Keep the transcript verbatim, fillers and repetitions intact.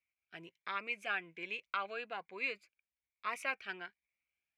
आनी आमी जाण्टेली आवय बापूयच आसात हांगां.